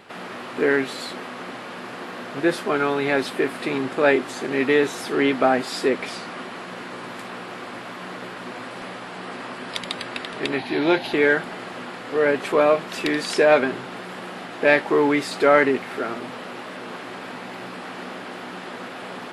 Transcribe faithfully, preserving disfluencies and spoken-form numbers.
There's this one only has fifteen plates, and it is three by six. And if you look here, we're at twelve two seven, back where we started from.